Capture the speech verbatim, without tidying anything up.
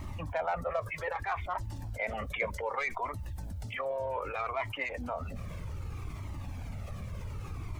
instalando la primera casa en un tiempo récord. Yo la verdad es que no